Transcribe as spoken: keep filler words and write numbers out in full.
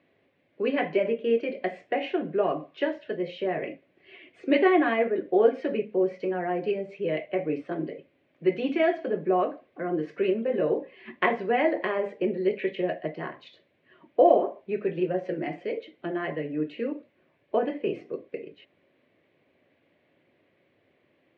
We have dedicated a special blog just for this sharing. Smita and I will also be posting our ideas here every Sunday. The details for the blog are on the screen below, as well as in the literature attached. Or you could leave us a message on either YouTube or the Facebook page.